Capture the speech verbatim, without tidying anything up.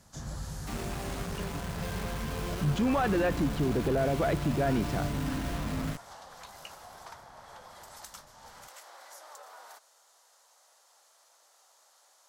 Juma'a da za ta yi kyau daga Laraba ake gane ta.